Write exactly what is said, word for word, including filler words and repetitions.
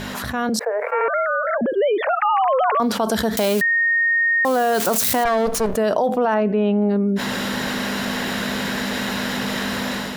Afghaanse handvatten gegeven. Dat geld, de opleiding.